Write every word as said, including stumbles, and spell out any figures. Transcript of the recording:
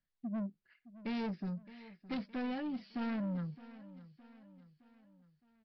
Eso, te estoy avisando.